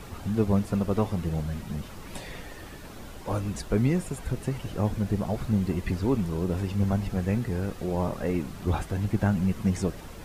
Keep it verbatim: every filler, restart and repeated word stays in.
Können wir bei uns dann aber doch in dem Moment nicht. Und bei mir ist es tatsächlich auch mit dem Aufnehmen der Episoden so, dass ich mir manchmal denke, oh ey, du hast deine Gedanken jetzt nicht so